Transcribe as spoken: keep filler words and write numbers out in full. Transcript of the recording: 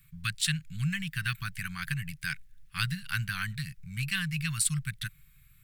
பச்சன் முன்னணி கதாபாத்திரமாக நடித்தார். அது அந்த ஆண்டு மிக அதிக வசூல் பெற்ற